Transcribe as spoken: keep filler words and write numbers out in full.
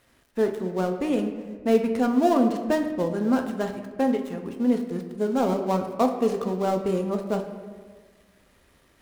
Spiritual well-being may become more indispensable than much of that expenditure which ministers to the lower wants of physical well-being or suffering.